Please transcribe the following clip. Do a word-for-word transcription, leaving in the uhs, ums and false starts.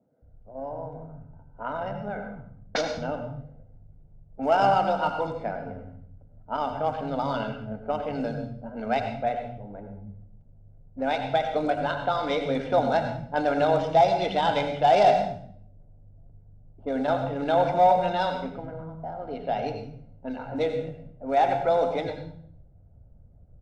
Oh, either. Don't know. Well, I, don't, I couldn't tell you. I was crossing the line and crossing the, and the express coming. The express coming at that time it was summer and there were no strangers out inside. There was no, there was no smoking out. You're coming like hell, you say. And this, we had approaching.